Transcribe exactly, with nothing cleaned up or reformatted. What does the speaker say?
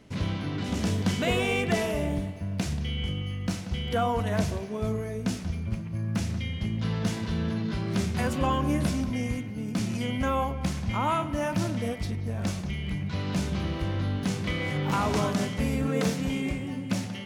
Baby, don't ever worry. As long as you need me, you know I'll never let you down. I wanna be with you.